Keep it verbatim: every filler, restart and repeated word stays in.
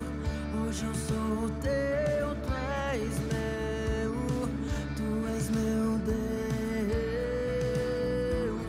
Hoje eu sou teu, tu és meu, tu és meu Deus.